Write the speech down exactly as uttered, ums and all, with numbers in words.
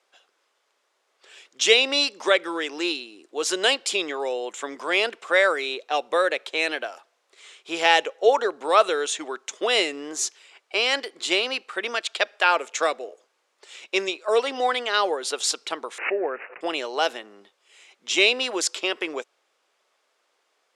Jamie Gregory Lee was a nineteen-year-old from Grande Prairie, Alberta, Canada. He had older brothers who were twins, and Jamie pretty much kept out of trouble. In the early morning hours of September fourth, twenty eleven, Jamie was camping with